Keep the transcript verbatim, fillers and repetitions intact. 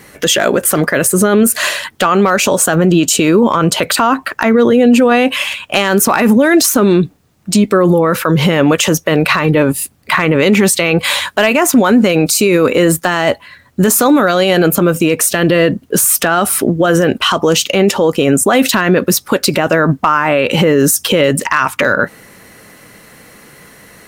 the show with some criticisms. Don Marshall seventy-two on TikTok, I really enjoy. And so I've learned some deeper lore from him, which has been kind of kind of interesting. But I guess one thing too is that the Silmarillion and some of the extended stuff wasn't published in Tolkien's lifetime. It was put together by his kids after